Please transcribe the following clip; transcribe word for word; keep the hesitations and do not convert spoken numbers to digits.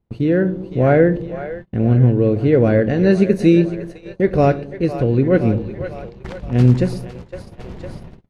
here wired and one whole row here wired, and as you can see, your clock is totally working. And just